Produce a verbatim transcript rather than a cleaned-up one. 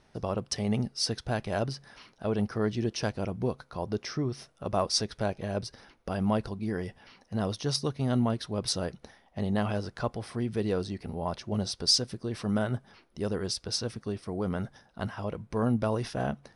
about obtaining six-pack abs, I would encourage you to check out a book called The Truth About Six-Pack Abs by Michael Geary. And I was just looking on Mike's website, and he now has a couple free videos you can watch. One is specifically for men, the other is specifically for women, on how to burn belly fat